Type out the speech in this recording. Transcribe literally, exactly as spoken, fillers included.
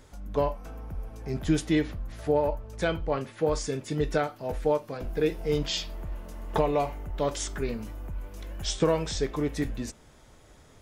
got intuitive for ten point four centimeter or four point three inch color touchscreen. Strong security design.